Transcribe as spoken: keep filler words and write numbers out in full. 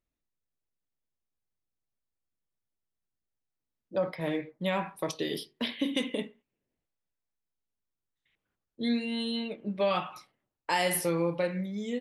Okay, ja, verstehe ich. Mm, boah, also bei mir.